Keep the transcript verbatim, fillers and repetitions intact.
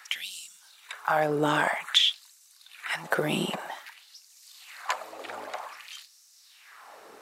are large and green.